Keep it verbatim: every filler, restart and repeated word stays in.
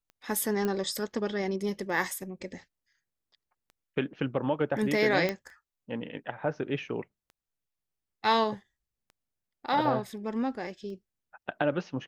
حاسة ان انا لو اشتغلت بره يعني الدنيا تبقى احسن وكده. في ال- في البرمجه انت ايه تحديدا يعني. رأيك؟ يعني حاسب ايه الشغل. اه اه، آه، في البرمجة اكيد. انا بس مشكلتي